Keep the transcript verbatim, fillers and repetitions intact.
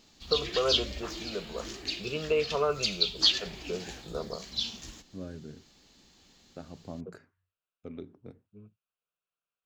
Ustalık bana depresyonla bular. Green Day falan dinliyordum tabii ki öncesinde ama. Vay be. Daha punk ağırlıklı.